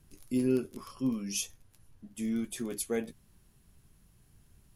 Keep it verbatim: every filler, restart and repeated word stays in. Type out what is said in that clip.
Ile Rouge, due to its red